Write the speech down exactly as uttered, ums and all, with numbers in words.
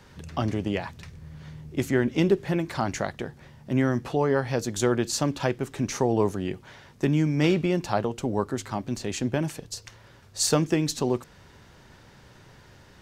under the Act. If you're an independent contractor and your employer has exerted some type of control over you, then you may be entitled to workers' compensation benefits. Some things to look